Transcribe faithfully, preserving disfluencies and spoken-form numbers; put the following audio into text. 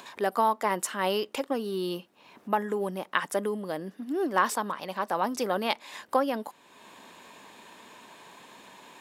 แล้วก็การใช้เทคโนโลยีบอลลูนเนี่ยอาจจะดูเหมือนล้าสมัยนะคะแต่ว่าจริงๆแล้วเนี่ยก็ยัง